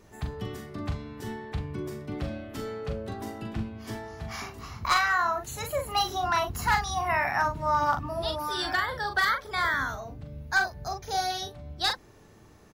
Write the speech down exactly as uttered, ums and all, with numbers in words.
Ouch, this is making my tummy hurt a lot more. Nixie, you gotta go back now. Oh, okay. Yep.